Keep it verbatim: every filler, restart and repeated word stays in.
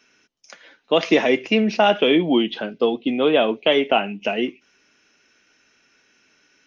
嗰時喺尖沙咀匯翔道見到有雞蛋仔